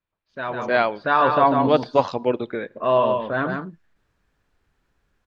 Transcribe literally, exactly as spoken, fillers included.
ساعة برضه، ساعة و... ساعة وساعة وقت ونص. ضخم برضو كده. اه فاهم.